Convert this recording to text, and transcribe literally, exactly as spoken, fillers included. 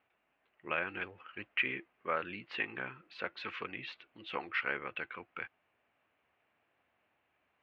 Lionel Richie war Leadsänger, Saxophonist und Songschreiber der Gruppe.